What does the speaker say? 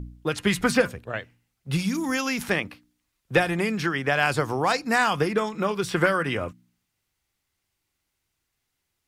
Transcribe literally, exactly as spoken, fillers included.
Let's be specific. Right. Do you really think that an injury that as of right now they don't know the severity of